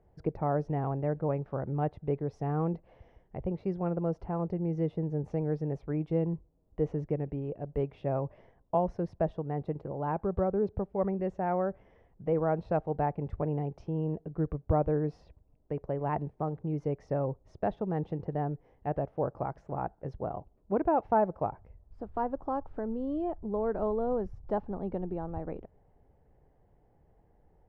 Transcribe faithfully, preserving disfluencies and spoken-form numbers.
guitars now, and they're going for a much bigger sound. I think she's one of the most talented musicians and singers in this region. This is going to be a big show. Also, special mention to the Labra Brothers performing this hour. They were on Shuffle back in twenty nineteen, a group of brothers. They play Latin funk music, so special mention to them at that four o'clock slot as well. What about five o'clock? So five o'clock for me, Lord Olo is definitely going to be on my radar.